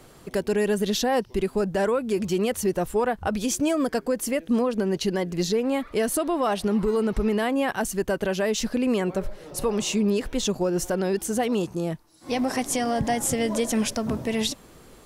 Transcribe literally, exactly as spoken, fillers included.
который разрешают переход дороги, где нет светофора, объяснил, на какой цвет можно начинать движение, и особо важным было напоминание о светоотражающих элементах. С помощью них пешеходы становятся заметнее. Я бы хотела дать совет детям, чтобы пережить